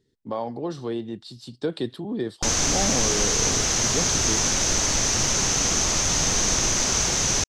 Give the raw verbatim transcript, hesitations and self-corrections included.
Bah, en gros, je voyais des petits TikTok et tout et franchement, heu, j'ai bien kiffé.